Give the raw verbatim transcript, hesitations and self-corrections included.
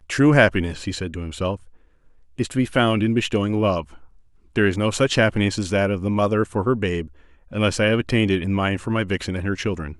True happiness, he said to himself, is to be found in bestowing love. There is no such happiness as that of the mother for her babe, unless I have attained it in mine for my vixen and her children.